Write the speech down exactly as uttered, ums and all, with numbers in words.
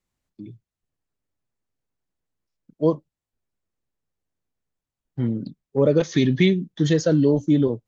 और हम्म और अगर फिर भी तुझे ऐसा लो फील हो